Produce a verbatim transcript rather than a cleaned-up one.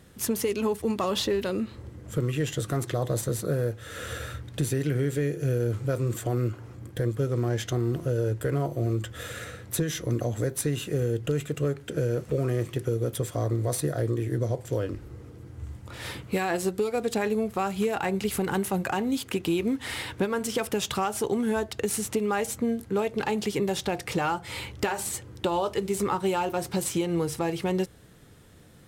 zum Sedelhof-Umbauschildern? Für mich ist das ganz klar, dass das, äh, die Sedelhöfe äh, werden von den Bürgermeistern äh, Gönner und Zisch und auch Wetzig äh, durchgedrückt, äh, ohne die Bürger zu fragen, was sie eigentlich überhaupt wollen. Ja, also Bürgerbeteiligung war hier eigentlich von Anfang an nicht gegeben. Wenn man sich auf der Straße umhört, ist es den meisten Leuten eigentlich in der Stadt klar, dass dort in diesem Areal was passieren muss, weil ich meine,